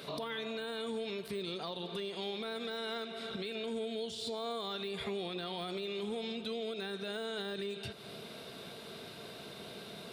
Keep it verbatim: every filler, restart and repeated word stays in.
وقطعناهم في الأرض أمما منهم الصالحون ومنهم دون ذلك